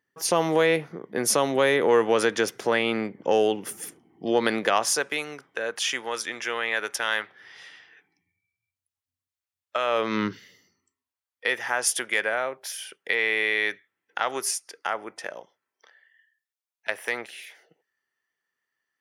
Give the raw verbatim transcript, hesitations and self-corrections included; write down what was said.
some way, in some way, or was it just plain old f- woman gossiping that she was enjoying at the time? Um, it has to get out. It, I would, st- I would tell. I think